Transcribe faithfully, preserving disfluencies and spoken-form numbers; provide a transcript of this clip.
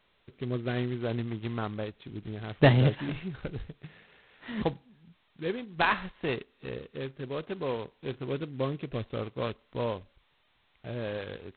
که ما زنگ میزنیم میگیم منبع چی بود این حرف. خب ببین بحث ارتباط با ارتباط بانک پاسارگاد با